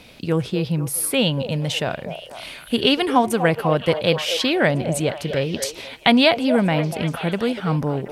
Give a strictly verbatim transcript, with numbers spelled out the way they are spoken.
You'll hear him sing in the show. He even holds a record that Ed Sheeran is yet to beat, and yet he remains incredibly humble